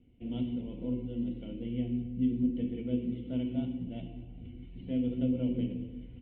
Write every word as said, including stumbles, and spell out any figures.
مصر والأردن والسعودية، دي بتكون تدريبات مشتركة، ده بسبب الخبرة وكده.